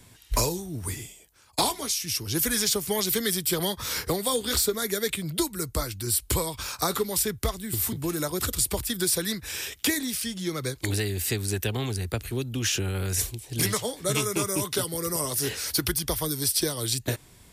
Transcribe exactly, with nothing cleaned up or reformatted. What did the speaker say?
Oh oui. Oh, moi je suis chaud, j'ai fait les échauffements, j'ai fait mes étirements et on va ouvrir ce mag avec une double page de sport, à commencer par du football et la retraite sportive de Salim Khelaifi, Guillaume Abbé. Vous avez fait vos étirements, vous n'avez pas pris votre douche. Euh... Non, non, non, non, non, non, clairement, non, non, alors, ce petit parfum de vestiaire, j'y tenais.